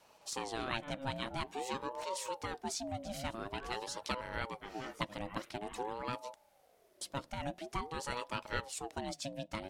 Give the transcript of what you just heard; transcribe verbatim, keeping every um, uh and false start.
Ces hommes ont été poignardés à plusieurs reprises suite à un possible différend avec l'un de ses camarades, d'après le parquet de Toulon lundi. Transporté à l'hôpital dans un état grave, son pronostic vital